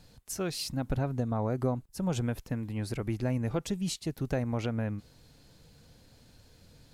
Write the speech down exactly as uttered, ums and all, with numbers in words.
Coś naprawdę małego, co możemy w tym dniu zrobić dla innych. Oczywiście tutaj możemy